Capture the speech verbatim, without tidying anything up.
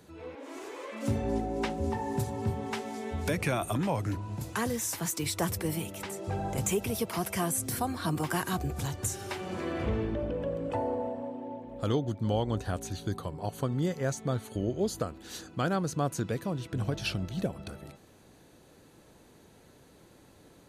Bäcker am Morgen. Alles, was die Stadt bewegt. Der tägliche Podcast vom Hamburger Abendblatt. Hallo, guten Morgen und herzlich willkommen. Auch von mir erstmal frohe Ostern. Mein Name ist Marcel Becker und ich bin heute schon wieder unterwegs.